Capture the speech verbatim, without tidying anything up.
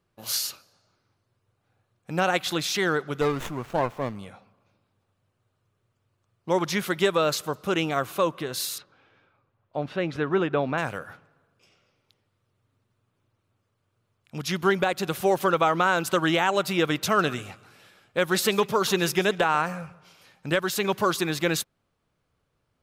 and not actually share it with those who are far from you. Lord, would you forgive us for putting our focus on things that really don't matter? Would you bring back to the forefront of our minds the reality of eternity? Every single person is going to die, and every single person is going to